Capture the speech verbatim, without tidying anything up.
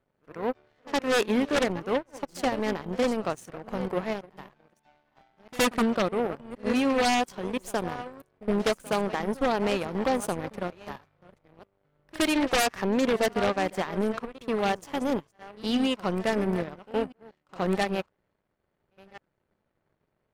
로 하루에 일 그램도 섭취하면 안 되는 것으로 권고하였다. 그 근거로 우유와 전립선암, 공격성 난소암의 연관성을 들었다. 크림과 감미료가 들어가지 않은 커피와 차는 이 위 건강음료였고 건강에